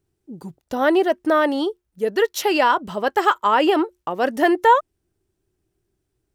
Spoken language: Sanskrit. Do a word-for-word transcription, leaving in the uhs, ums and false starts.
गुप्तानि रत्नानि यदृच्छया भवतः आयम् अवर्धन्त?